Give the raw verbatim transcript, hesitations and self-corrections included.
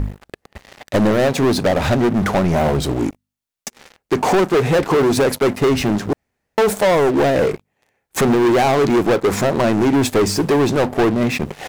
And their answer was about one hundred twenty hours a week. The corporate headquarters expectations were so far away from the reality of what their frontline leaders faced that there was no coordination.